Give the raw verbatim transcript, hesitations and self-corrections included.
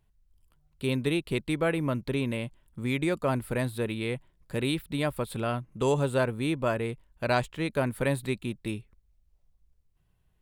ਕੇਂਦਰੀ ਖੇਤੀਬਾੜੀ ਮੰਤਰੀ ਨੇ ਵੀਡੀਓ ਕਾਨਫ਼ਰੰਸ ਜ਼ਰੀਏ ਖ਼ਰੀਫ਼ ਦੀਆਂ ਫ਼ਸਲਾਂ ਦੋ ਹਜ਼ਾਰ ਵੀਹ ਬਾਰੇ ਰਾਸ਼ਟਰੀ ਕਾਨਫ਼ਰੰਸ ਦੀ ਕੀਤੀ